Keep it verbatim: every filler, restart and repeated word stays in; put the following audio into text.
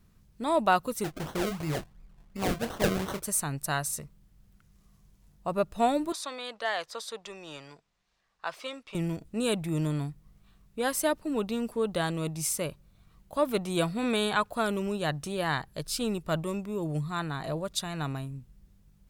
Na ɔbaako te pohoo bio, na ɔbohɔ no nso te santa ase. Ɔbɛpɔn bosome da a ɛtɔ so dumienu, afe mpenu ne aduonu no, wiase apɔmudinkuo da no adi sɛ, COVID yɛ home akɔa no mu yade a ɛkyi nipadɔm bi wɔ Wuhan a ɛwɔ China man mu.